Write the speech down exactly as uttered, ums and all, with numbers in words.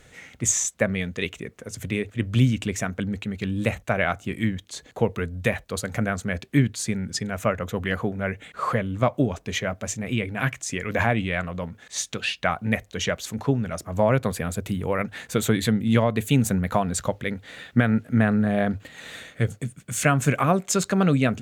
Det stämmer ju inte riktigt. Alltså för, det, för det blir till exempel mycket, mycket lättare att ge ut corporate debt och sen kan den som har gett ut sin, sina företagsobligationer själva återköpa sina egna aktier. Och det här är ju en av de största nettoköpsfunktionerna som har varit de senaste tio åren. Så, så liksom, ja, det finns en mekanisk koppling. Men, men eh, framför allt så ska man nog egentligen